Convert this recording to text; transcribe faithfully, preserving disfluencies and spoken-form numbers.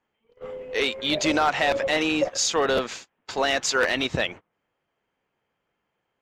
You do not have any sort of plants or anything.